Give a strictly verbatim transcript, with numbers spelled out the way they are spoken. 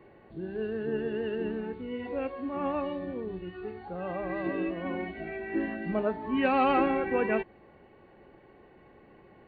Malaysia,